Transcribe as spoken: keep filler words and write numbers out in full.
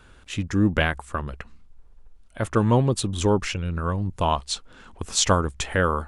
She drew back from it. After a moment's absorption in her own thoughts, with a start of terror,